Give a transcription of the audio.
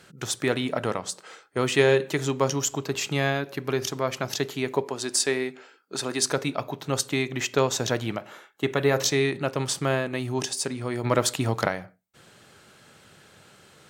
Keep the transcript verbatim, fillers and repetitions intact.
dospělý a dorost. Jo, že těch zubařů skutečně ti byli třeba až na třetí jako pozici z hlediska té akutnosti, když to seřadíme. Ti pediatři, na tom jsme nejhůř z celého Jihomoravského kraje.